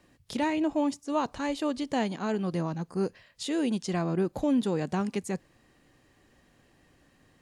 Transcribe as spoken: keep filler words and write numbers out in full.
嫌いの本質は対象自体にあるのではなく、周囲に散らばる根性や団結や